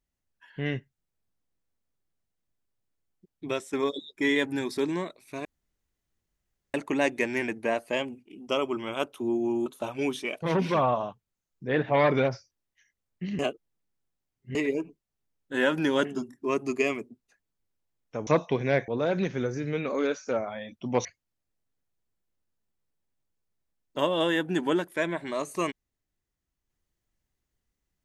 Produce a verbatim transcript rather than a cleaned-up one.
مم. بس بقول لك ايه يا ابني، وصلنا فالعيال كلها اتجننت بقى، فاهم؟ ضربوا المايوهات ومتفهموش يعني. هوبا، ده ايه الحوار ده؟ ايه يا ابني، يا ابني ودوا ودوا جامد. طب خطوا هناك والله يا ابني، في اللذيذ منه قوي لسه يعني تبقى. اه اه يا ابني بقول لك، فاهم؟ احنا اصلا